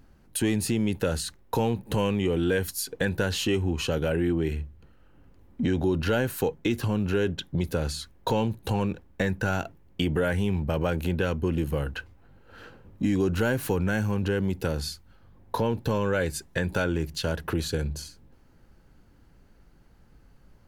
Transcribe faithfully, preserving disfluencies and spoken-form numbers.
twenty meters, come turn your left, enter Shehu Shagari Way. You go drive for eight hundred meters, come turn, enter Ibrahim Babangida Boulevard. You go drive for nine hundred meters, come turn right, enter Lake Chad Crescent.